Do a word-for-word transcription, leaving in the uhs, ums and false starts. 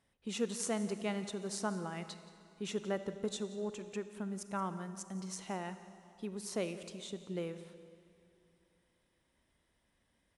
He should ascend again into the sunlight. He should let the bitter water drip from his garments and his hair. He was saved, he should live.